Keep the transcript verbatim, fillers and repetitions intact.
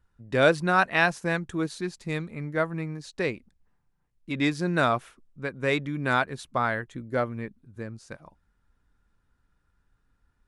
does not ask them to assist him in governing the state. It is enough that they do not aspire to govern it themselves.